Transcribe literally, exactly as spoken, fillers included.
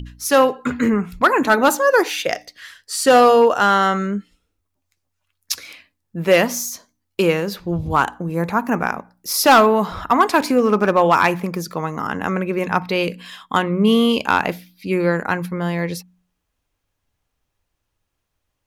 So we're going to talk about some other shit. So um, this is what we are talking about. So I want to talk to you a little bit about what I think is going on. I'm going to give you an update on me. Uh, if you're unfamiliar, just